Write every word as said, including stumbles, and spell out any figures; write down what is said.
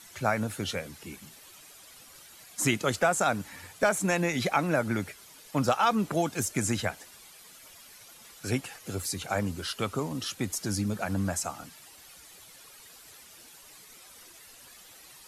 kleine Fische entgegen. Seht euch das an. Das nenne ich Anglerglück. Unser Abendbrot ist gesichert. Rick griff sich einige Stöcke und spitzte sie mit einem Messer an.